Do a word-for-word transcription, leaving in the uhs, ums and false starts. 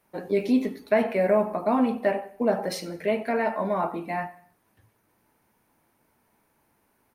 ja kiidetud väike Euroopa kaunitar ulatasime Kreekale oma abikäe.